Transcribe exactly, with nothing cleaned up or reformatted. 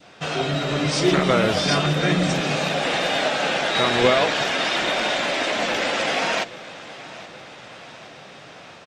Travers done well.